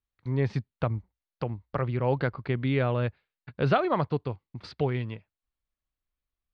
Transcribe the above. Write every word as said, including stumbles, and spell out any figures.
nie si tam tom prvý rok, ako keby, ale zaujíma ma toto spojenie.